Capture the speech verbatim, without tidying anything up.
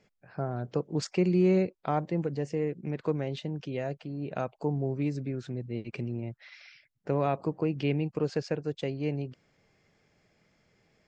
हाँ, तो उसके लिए आपने ब- जैसे मेरे को मेंशन किया कि आपको मूवीज भी उसमें देखनी है, तो आपको कोई गेमिंग प्रोसेसर तो चाहिए नहीं।